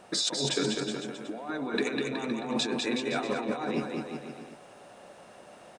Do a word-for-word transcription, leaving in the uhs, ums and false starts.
Why would anyone want it any other way?